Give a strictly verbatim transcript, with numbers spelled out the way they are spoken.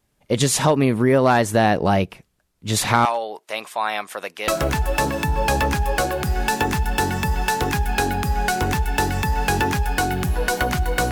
it just helped me realize that, like, just how thankful I am for the gift.